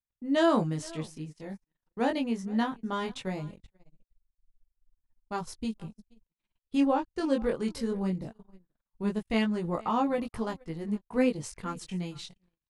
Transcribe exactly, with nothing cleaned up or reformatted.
"No, Mister Caesar, running is not my trade." While speaking, he walked deliberately to the window, where the family were already collected in the greatest consternation.